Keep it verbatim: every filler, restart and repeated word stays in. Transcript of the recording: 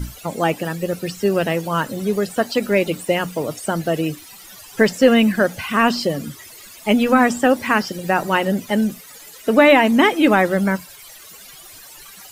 don't like, and I'm going to pursue what I want. And you were such a great example of somebody pursuing her passion. And you are so passionate about wine. And, and the way I met you, I remember